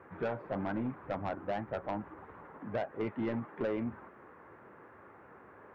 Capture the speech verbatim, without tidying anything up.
withdraw some money from her bank account. The A T M claimed